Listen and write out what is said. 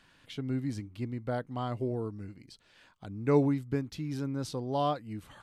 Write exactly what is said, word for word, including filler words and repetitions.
action movies and give me back my horror movies. I know we've been teasing this a lot. You've